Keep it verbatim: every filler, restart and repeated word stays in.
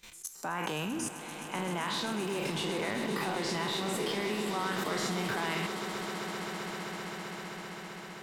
Spy Games, and a national media contributor who covers national security, law enforcement, and crime.